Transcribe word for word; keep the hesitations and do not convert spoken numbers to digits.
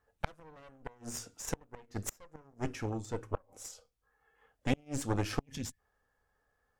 Avellandes celebrated several rituals at once. These were the shortest